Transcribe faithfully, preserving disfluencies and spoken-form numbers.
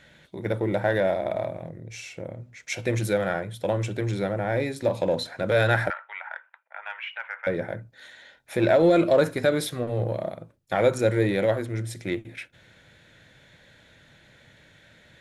وكده كل حاجة مش مش مش هتمشي زي ما أنا عايز. طالما مش هتمشي زي ما أنا عايز، لا خلاص احنا بقى نحرق كل حاجة. أنا مش نافع في أي حاجة. في الأول قريت كتاب اسمه آه، عادات ذرية لواحد اسمه جيمس كلير.